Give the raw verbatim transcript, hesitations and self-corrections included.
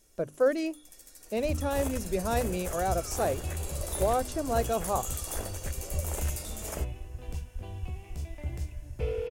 But Ferdy, anytime he's behind me or out of sight, watch him like a hawk.